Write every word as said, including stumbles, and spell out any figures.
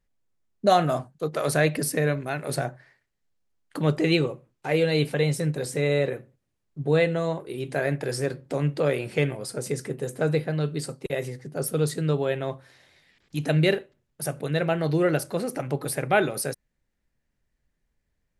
No, no, total, o sea, hay que ser, man, o sea, como te digo, hay una diferencia entre ser bueno y también entre ser tonto e ingenuo. O sea, si es que te estás dejando pisotear, si es que estás solo siendo bueno y también, o sea, poner mano dura a las cosas tampoco es ser malo. O sea,